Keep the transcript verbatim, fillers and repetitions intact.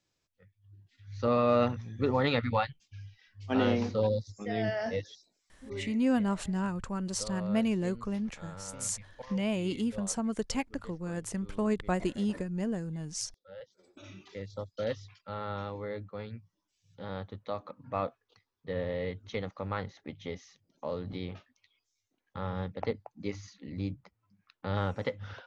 So, good morning, everyone. Uh, Morning. so, Morning. yes, She knew enough now to understand many local interests, nay, even some of the technical words employed by the eager mill owners. okay, so first, uh, we're going uh, to talk about the chain of commands, which is all the uh, but it- this lead uh, but it-